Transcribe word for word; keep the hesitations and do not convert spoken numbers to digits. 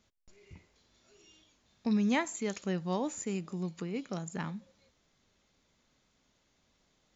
у меня светлые волосы и голубые глаза